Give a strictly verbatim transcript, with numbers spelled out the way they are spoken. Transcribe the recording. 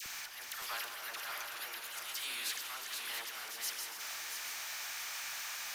and provided an opportunity to use content